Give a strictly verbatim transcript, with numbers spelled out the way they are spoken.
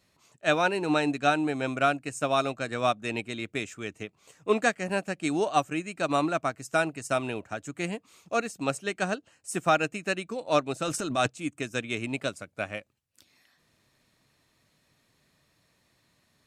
ऐवानी नुमाइंदगान में मेंबरान के सवालों का जवाब देने के लिए पेश हुए थे। उनका कहना था कि वो अफरीदी का मामला पाकिस्तान के सामने उठा चुके हैं और इस मसले का हल सिफारती तरीकों और मुसलसल बातचीत के जरिए ही निकल सकता है।